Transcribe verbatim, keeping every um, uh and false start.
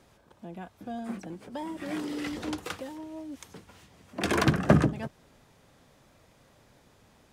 I got fronts and batteries, guys. I got